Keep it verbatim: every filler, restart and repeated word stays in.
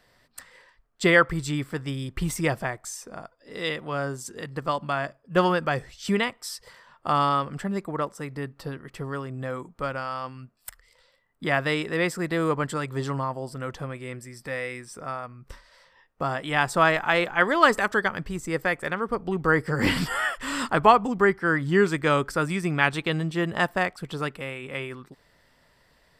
J R P G for the P C F X. Uh, it was developed by development by Hunex. Um, I'm trying to think of what else they did to to really note, but um, yeah, they, they basically do a bunch of like visual novels and Otome games these days. Um, but yeah, so I, I, I realized after I got my P C F X, I never put Blue Breaker in. I bought Blue Breaker years ago because I was using Magic Engine F X, which is like a a